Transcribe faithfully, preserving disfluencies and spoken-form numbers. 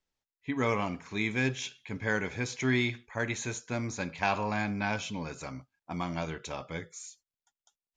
He wrote on cleavage, comparative history, party systems and Catalan nationalism, among other topics.